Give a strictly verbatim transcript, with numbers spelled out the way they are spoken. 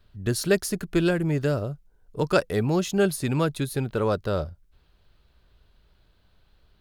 Dyslexic పిల్లాడి మీద ఒక ఎమోషనల్ సినిమా చూసిన తర్వాత.